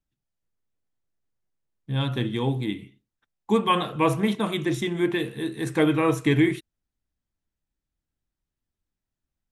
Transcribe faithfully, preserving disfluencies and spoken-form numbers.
Ja, der Yogi. Gut, man, was mich noch interessieren würde, äh, es gab ja da das Gerücht,